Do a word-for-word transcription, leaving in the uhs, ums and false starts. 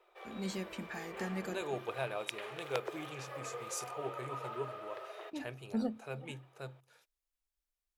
那些品牌的那个那个我不太了解，那个不一定是必需品，洗头我可以用很多很多产品啊，它的密它